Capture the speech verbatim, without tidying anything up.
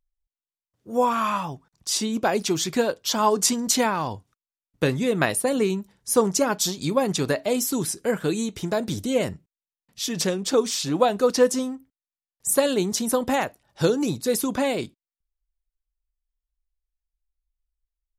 哇，七百九十克，超轻巧！本月买三菱送价值一万九的 ASUS 二合一平板笔电，试乘抽十万购车金。三菱轻松 Pad 和你最速配。